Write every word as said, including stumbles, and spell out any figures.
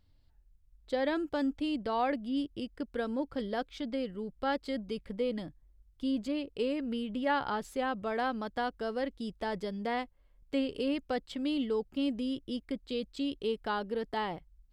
चरमपंथी दौड़ गी इक प्रमुख लक्ष दे रूपा च दिखदे न की जे एह् मीडिया आसेआ बड़ा मता कवर कीता जंदा ऐ ते एह् पच्छमी लोकें दी इक चेची एकाग्रता ऐ।